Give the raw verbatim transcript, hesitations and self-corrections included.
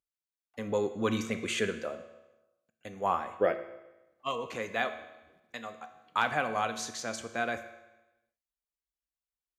And what what do you think we should have done, and why? Right. Oh, okay. That, and I've had a lot of success with that. I